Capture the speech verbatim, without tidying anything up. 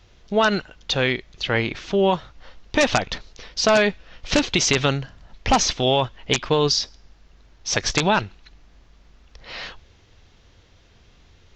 One, two, three, four. Perfect. So fifty-seven plus four equals sixty-one.